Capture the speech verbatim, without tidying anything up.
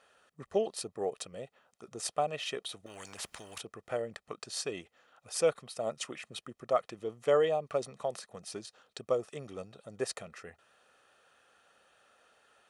Reports are brought to me that the Spanish ships of war in this port are preparing to put to sea, a circumstance which must be productive of very unpleasant consequences to both England and this country.